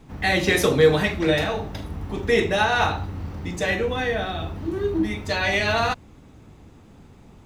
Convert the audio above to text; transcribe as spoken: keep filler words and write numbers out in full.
แอร์เชียร์ส่งเมลมาให้กูแล้วกูติดนะดีใจด้วยอ่ะดีใจอ่ะ